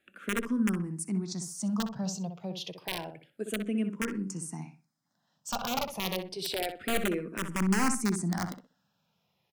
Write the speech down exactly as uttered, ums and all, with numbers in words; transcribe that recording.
critical moments in which a single person approached a crowd with something important to say. So I'm excited to share a preview of the new season of